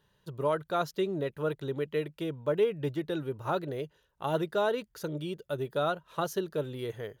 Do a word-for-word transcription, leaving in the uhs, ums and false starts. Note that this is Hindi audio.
ब्रॉडकास्टिंग नेटवर्क लिमिटेड के बड़े डिजिटल विभाग ने आधिकारिक संगीत अधिकार हासिल कर लिए हैं।